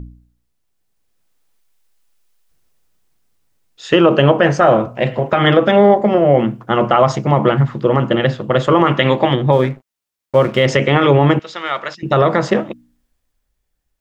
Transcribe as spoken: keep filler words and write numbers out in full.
Sí, lo tengo pensado. Es, co- también lo tengo como anotado así como a planes futuro mantener eso. Por eso lo mantengo como un hobby. Porque sé que en algún momento se me va a presentar la ocasión.